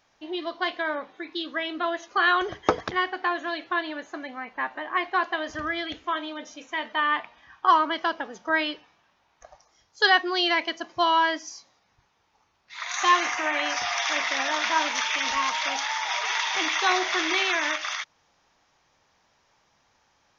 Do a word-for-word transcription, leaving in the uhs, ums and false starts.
me look like a freaky rainbowish clown, and I thought that was really funny. It was something like that, but I thought that was really funny when she said that. Um, I thought that was great. So definitely that gets applause. That was great right there. That, that was just fantastic. And so from there,